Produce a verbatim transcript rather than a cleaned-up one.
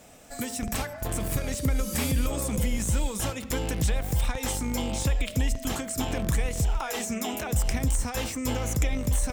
Nicht im Takt, so völlig melodielos. Und wieso soll ich bitte Jeff heißen? Check ich nicht, du kriegst mit dem Brecheisen und als Kennzeichen das Gangzeichen.